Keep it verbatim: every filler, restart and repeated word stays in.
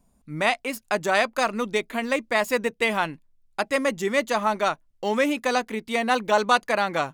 ਮੈਂ ਇਸ ਅਜਾਇਬ ਘਰ ਨੂੰ ਦੇਖਣ ਲਈ ਪੈਸੇ ਦਿੱਤੇ ਹਨ, ਅਤੇ ਮੈਂ ਜਿਵੇਂ ਚਾਹਾਂਗਾ ਉਵੇਂ ਹੀ ਕਲਾਕ੍ਰਿਤੀਆਂ ਨਾਲ ਗੱਲਬਾਤ ਕਰਾਂਗਾ!